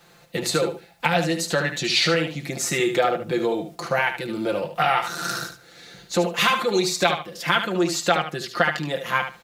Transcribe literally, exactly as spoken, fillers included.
And so as it started to shrink, you can see it got a big old crack in the middle. Ugh. So how can we stop this? How can we stop this cracking that hap-